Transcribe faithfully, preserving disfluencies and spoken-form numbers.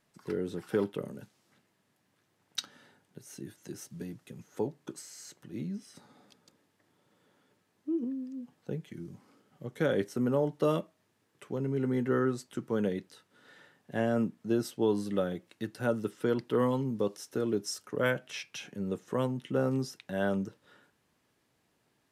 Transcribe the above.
there's a filter on it. Let's see if this babe can focus, please. Ooh, thank you. Okay, it's a Minolta, twenty millimeters, two point eight. And this was like, it had the filter on, but still it's scratched in the front lens, and